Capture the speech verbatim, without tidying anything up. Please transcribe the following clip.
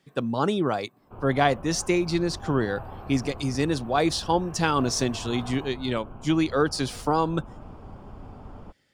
the money right for a guy at this stage in his career. He's got, he's in his wife's hometown, essentially. Ju, you know, Julie Ertz is from